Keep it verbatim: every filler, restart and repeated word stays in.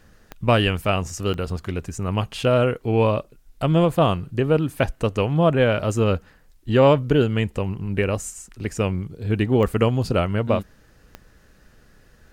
Bayern-fans och så vidare som skulle till sina matcher. Och ja, men vad fan, det är väl fett att de har det. Alltså, jag bryr mig inte om deras, liksom, hur det går för dem och sådär, men jag bara... Mm.